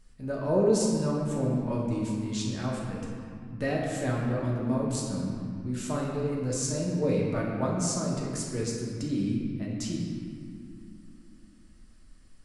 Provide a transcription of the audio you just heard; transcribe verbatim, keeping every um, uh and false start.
In the oldest known form of the Phoenician alphabet, that found on the milestone, we find it in the same way but one sign to express the D and T.